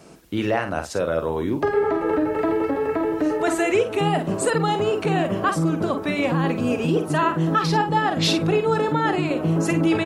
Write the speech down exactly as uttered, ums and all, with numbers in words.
Ileana Sărăroiu, Păsărică, sărmănică, ascult-o pe Arghirița, așadar și prin urmare sentiment